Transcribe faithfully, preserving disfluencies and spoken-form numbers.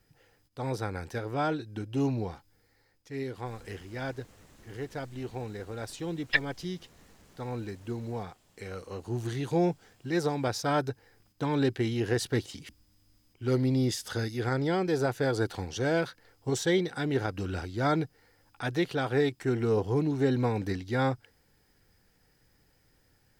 dans un intervalle de deux mois. Téhéran et Riyad rétabliront les relations diplomatiques dans les deux mois et rouvriront les ambassades dans les pays respectifs. Le ministre iranien des Affaires étrangères, Hossein Amir-Abdollahian, a déclaré que le renouvellement des liens